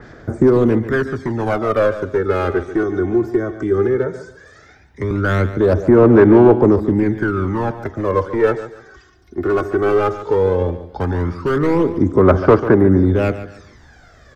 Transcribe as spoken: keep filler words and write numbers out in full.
Empresas innovadoras de la región de Murcia, pioneras en la creación de nuevo conocimiento y de nuevas tecnologías relacionadas con, con el suelo y con la sostenibilidad